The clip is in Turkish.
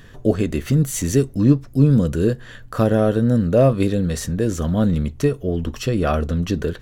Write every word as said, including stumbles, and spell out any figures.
O hedefin size uyup uymadığı kararının da verilmesinde zaman limiti oldukça yardımcıdır.